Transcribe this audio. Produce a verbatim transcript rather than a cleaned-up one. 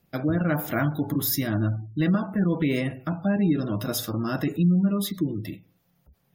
La guerra franco-prussiana, le mappe europee apparirono trasformate in numerosi punti.